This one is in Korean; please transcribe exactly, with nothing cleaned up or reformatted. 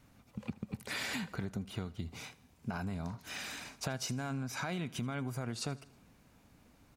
그랬던 기억이 나네요. 자, 지난 사 일 기말고사를 시작